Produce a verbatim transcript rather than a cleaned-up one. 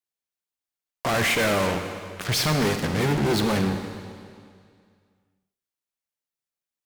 our show, for some reason, maybe it was when